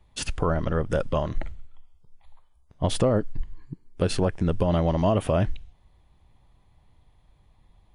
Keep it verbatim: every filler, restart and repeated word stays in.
Just a parameter of that bone. I'll start by selecting the bone I want to modify.